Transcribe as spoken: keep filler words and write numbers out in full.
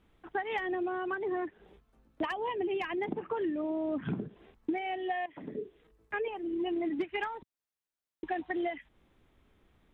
سريع انا ما معناها العوامل هي على الناس الكل و يعني الديفيرونس كان في